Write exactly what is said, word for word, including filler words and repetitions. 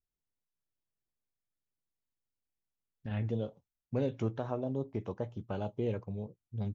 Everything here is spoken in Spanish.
Ah, entiendo. Bueno, tú estás hablando que toca equipar la piedra, como no,